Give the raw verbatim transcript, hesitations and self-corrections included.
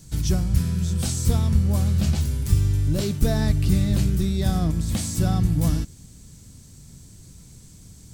Charms of someone, lay back in the arms of someone.